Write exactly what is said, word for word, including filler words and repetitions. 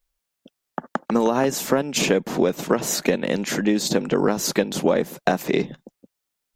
Milai's friendship with Ruskin introduced him to Ruskin's wife Effie.